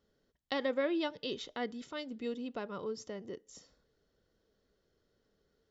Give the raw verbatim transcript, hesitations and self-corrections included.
At a very young age I defined beauty by my own standards